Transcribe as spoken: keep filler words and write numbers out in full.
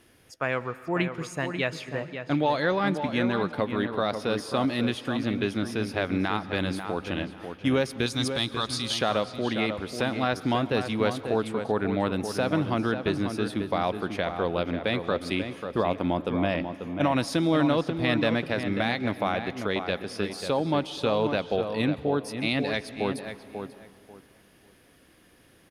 by over forty percent yesterday. And while airlines begin their recovery process, some industries and businesses have not been as fortunate. U S business bankruptcies shot up forty-eight percent last month as U S courts recorded more than seven hundred businesses who filed for Chapter eleven bankruptcy throughout the month of May. And on a similar note, the pandemic has magnified the trade deficit so much so that both imports and exports